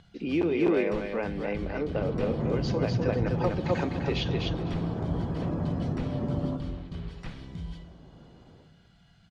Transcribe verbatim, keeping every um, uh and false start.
You, a rail brand name and logo were selected in a public competition.